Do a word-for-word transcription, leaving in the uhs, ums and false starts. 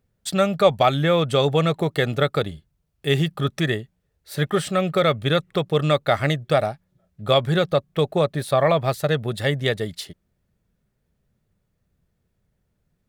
କୃଷ୍ଣଙ୍କ ବାଲ୍ୟ ଓ ଯୌବନକୁ କେନ୍ଦ୍ରକରି ଏହି କୃତିରେ ଶ୍ରୀକୃଷ୍ଣଙ୍କର ବୀରତ୍ୱପୂର୍ଣ୍ଣ କାହାଣୀ ଦ୍ୱାରା ଗଭୀର ତତ୍ତ୍ୱକୁ ଅତି ସରଳ ଭାଷାରେ ବୁଝାଇ ଦିଆଯାଇଛି ।